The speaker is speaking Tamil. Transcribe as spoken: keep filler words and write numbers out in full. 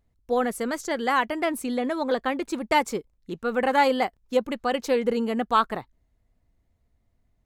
போன செமஸ்டர்ல அட்டெண்டன்ஸ் இல்லன்னு உங்கள கண்டிச்சு விட்டாச்சு. இப்ப விட்றதா இல்ல. எப்படி பரீட்சை எழுதுறீங்கன்னு பாக்கறேன்.